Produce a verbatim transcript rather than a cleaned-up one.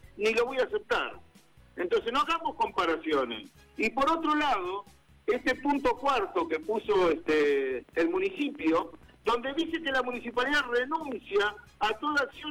ni lo voy a aceptar. Entonces no hagamos comparaciones. Y por otro lado, este punto cuarto que puso este el municipio, donde dice que la municipalidad renuncia a toda acción